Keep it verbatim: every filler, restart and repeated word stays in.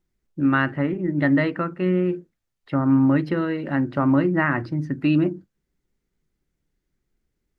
Mà thấy gần đây có cái trò mới chơi, à, trò mới ra ở trên Steam ấy.